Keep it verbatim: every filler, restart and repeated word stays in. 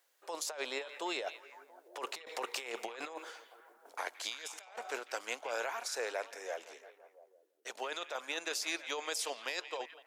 responsabilidad tuya. ¿Por qué? Porque es bueno aquí estar, pero también cuadrarse delante de alguien. Es bueno también decir, yo me someto a